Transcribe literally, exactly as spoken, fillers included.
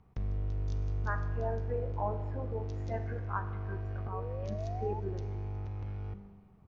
McKelvey also wrote several articles about instability.